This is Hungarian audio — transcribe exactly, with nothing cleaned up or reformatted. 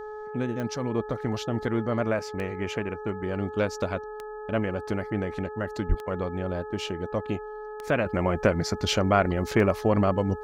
legyen csalódott, aki most nem került be, mert lesz még, és egyre több ilyenünk lesz, tehát remélhetőleg mindenkinek meg tudjuk majd adni a lehetőséget, aki szeretne majd természetesen bármilyen féle formában